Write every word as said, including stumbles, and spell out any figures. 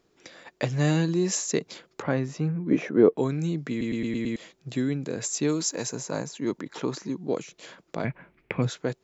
Analysts said pricing, which will only be reviewed during the sales exercise, will be closely watched by prospective